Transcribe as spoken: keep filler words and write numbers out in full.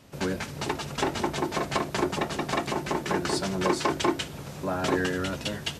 with some of this light area right there.